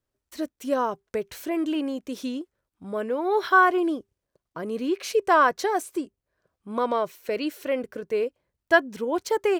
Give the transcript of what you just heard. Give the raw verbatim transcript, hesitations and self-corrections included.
अत्रत्या पेट् ऴ्रेण्ड्लि नीतिः मनोहारिणी, अनिरीक्षिता च अस्ति, मम ऴरीऴ्रेण्ड् कृते तत् रोचते!